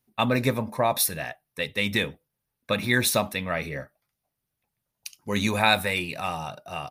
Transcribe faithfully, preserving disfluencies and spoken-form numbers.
I'm going to give them props to that. They, they do. But here's something right here where you have a uh, uh,